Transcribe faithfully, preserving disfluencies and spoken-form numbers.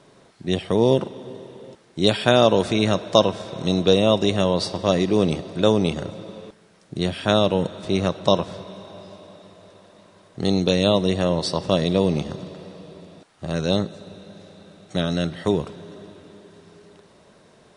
بحور يحار فيها الطرف من بياضها وصفاء لونها، يحار فيها الطرف من بياضها وصفاء لونها، هذا معنى الحور.